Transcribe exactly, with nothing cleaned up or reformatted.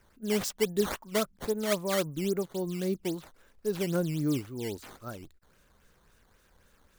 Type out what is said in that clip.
next the destruction of our beautiful Naples is an unusual sight.